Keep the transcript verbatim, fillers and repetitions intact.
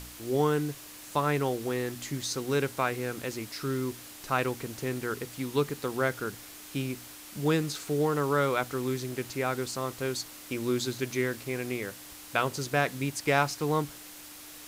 one final win to solidify him as a true title contender. If you look at the record, he wins four in a row after losing to Thiago Santos. He loses to Jared Cannonier. Bounces back, beats Gastelum.